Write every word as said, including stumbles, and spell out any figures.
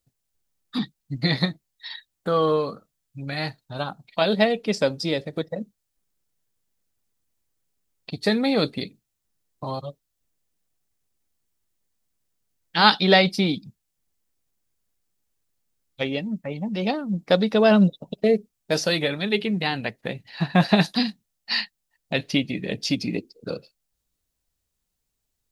तो मैं हरा फल है कि सब्जी ऐसा कुछ है? किचन में ही होती है। और हाँ, इलायची। सही है ना, सही ना, देखा। कभी कभार हम जाते हैं रसोई घर में लेकिन ध्यान रखते हैं। अच्छी चीज है, अच्छी चीज है, चलो।